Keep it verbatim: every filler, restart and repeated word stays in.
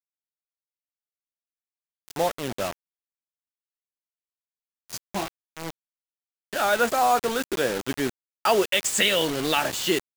More inbound. Yeah, that's all I can listen to because I would excel in a lot of shit.